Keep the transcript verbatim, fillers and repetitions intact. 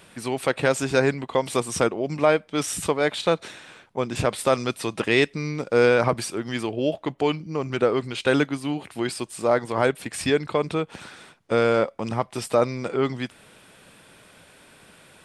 so verkehrssicher hinbekommst, dass es halt oben bleibt bis zur Werkstatt. Und ich habe es dann mit so Drähten, äh, habe ich es irgendwie so hochgebunden und mir da irgendeine Stelle gesucht, wo ich sozusagen so halb fixieren konnte. Äh, und habe das dann irgendwie